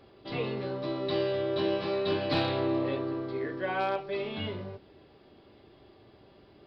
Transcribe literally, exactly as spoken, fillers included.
Tina, it's a teardrop in